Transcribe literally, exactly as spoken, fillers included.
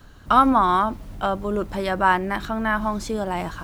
อ๋อหมอเอ่อบุรุษพยาบาลณข้างหน้าห้องชื่ออะไรอะคะ